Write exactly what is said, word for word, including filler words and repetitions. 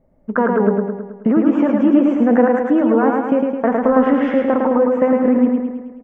году люди сердились на городские власти, расположившие торговые центры